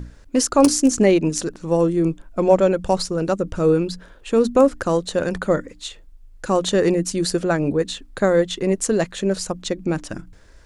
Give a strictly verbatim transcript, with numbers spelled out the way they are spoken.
Miss Constance Naden's little volume, A Modern Apostle and Other Poems, shows both culture and courage. Culture in its use of language, courage in its selection of subject matter.